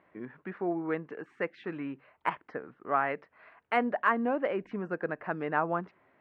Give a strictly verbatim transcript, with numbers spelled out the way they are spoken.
before we went sexually active, right? And I know the A-teamers are going to come in. I want